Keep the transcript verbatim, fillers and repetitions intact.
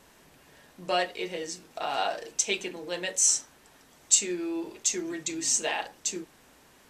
but it has uh, taken limits to to reduce that, to